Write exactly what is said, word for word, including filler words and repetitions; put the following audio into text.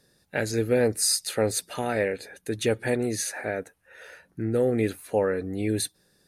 As events transpired, the Japanese had no need for a news.